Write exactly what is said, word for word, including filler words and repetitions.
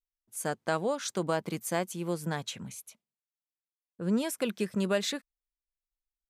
от того, чтобы отрицать его значимость. В нескольких небольших